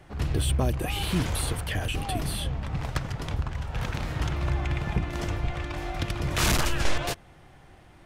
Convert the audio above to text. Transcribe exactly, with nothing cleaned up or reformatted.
despite the heaps of casualties.